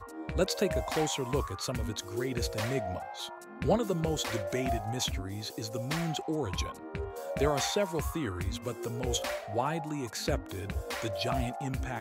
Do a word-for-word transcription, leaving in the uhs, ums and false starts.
Let's take a closer look at some of its greatest enigmas. One of the most debated mysteries is the moon's origin. There are several theories, but the most widely accepted, the giant impact